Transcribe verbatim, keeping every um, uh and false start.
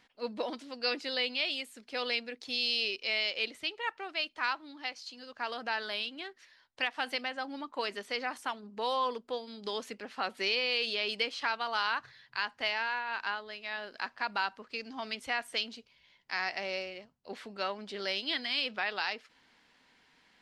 O bom do fogão de lenha é isso, porque eu lembro que é, eles sempre aproveitavam um restinho do calor da lenha pra fazer mais alguma coisa, seja assar um bolo, pôr um doce pra fazer, e aí deixava lá até a, a lenha acabar, porque normalmente você acende a- é, o fogão de lenha, né, e vai lá e